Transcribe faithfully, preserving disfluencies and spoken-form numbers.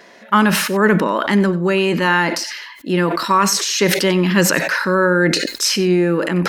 unaffordable, and the way that, you know, cost shifting has occurred to